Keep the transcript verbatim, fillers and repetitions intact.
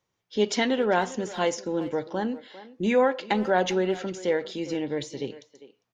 He attended Erasmus High School in Brooklyn, New York and graduated from Syracuse University.